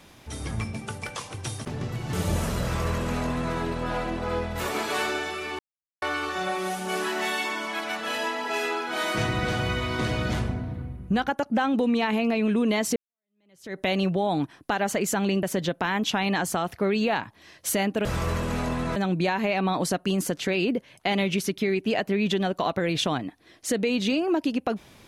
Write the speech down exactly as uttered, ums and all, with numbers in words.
Nakatakdang bumiyahe ngayong Lunes si Minister Penny Wong para sa isang linggo sa Japan, China at South Korea. Sentro ng biyahe ang mga usapin sa trade, energy security at regional cooperation. Sa Beijing, makikipag